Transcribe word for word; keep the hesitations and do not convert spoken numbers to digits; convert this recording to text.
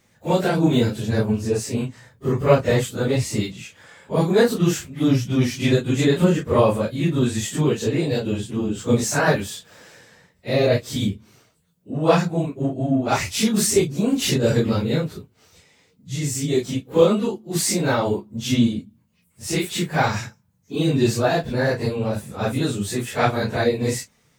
contra-argumentos, né, vamos dizer assim, para o protesto da Mercedes. O argumento dos, dos, dos, do diretor de prova e dos stewards ali, né, dos, dos comissários, era que o, o, o artigo seguinte do regulamento dizia que quando o sinal de safety car in this lap, né, tem um aviso, o safety car vai entrar nesse,